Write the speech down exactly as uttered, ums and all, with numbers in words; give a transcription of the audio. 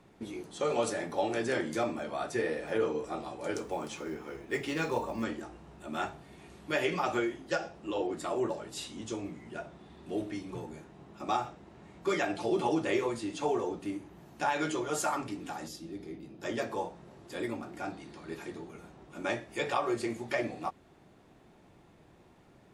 所以我成日講咧，即係而家唔係話即係喺度阿牛喺度幫佢吹噓。你見一個咁嘅人係咪啊？咩起碼佢一路走來始終如一，冇變過嘅係嘛？個人土土地好似粗魯啲，但係佢做咗三件大事呢幾年。第一個就係呢個民間電台，你睇到㗎啦，係咪？而家搞到政府雞毛鴨。